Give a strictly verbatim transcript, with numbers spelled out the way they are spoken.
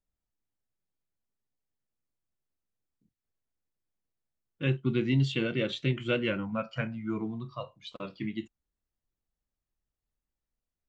Evet, bu dediğiniz şeyler gerçekten güzel yani. Onlar kendi yorumunu katmışlar. Kimi